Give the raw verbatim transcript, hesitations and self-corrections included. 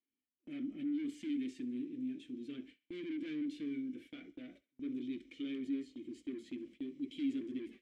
Um, and you'll see this in the in the actual design, even down to the fact that when the lid closes, you can still see the fuel, the keys underneath.